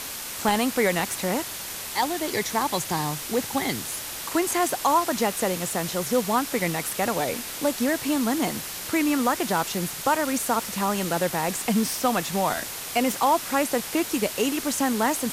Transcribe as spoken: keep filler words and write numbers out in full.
Planning for your next trip? Elevate your travel style with Quince. Quince has all the jet-setting essentials you'll want for your next getaway, like European linen, premium luggage options, buttery soft Italian leather bags, and so much more. And is all priced at fifty to eighty percent less than